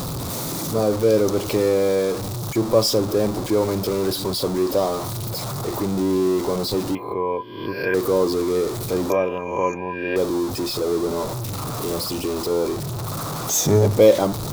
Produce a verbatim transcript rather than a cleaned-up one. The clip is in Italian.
No, è vero, perché più passa il tempo più aumentano le responsabilità e quindi quando sei piccolo tutte le cose che riguardano un po' il mondo degli adulti se la vedono i nostri genitori. Sì. E beh,